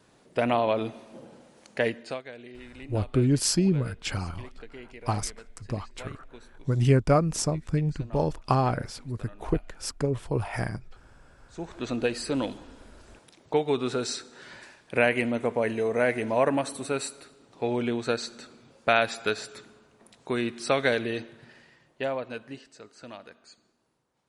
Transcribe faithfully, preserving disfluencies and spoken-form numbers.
"What do you see, my child?" asked the doctor, when he had done something to both eyes with a quick, skillful hand. Suhtlus on täis sõnu. Koguduses räägime ka palju, räägime armastusest, hoolivusest, päästest, kuid sageli jäävad need lihtsalt sõnadeks.